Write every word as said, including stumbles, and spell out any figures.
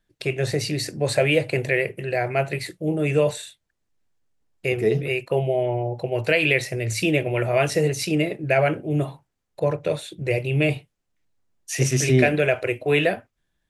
que no sé si vos sabías que entre la Matrix uno y dos Ok, em, eh, como, como trailers en el cine, como los avances del cine, daban unos cortos de anime sí, sí, sí. explicando la precuela.